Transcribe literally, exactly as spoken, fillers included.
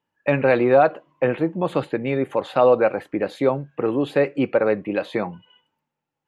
En realidad, el ritmo sostenido y forzado de respiración produce hiperventilación.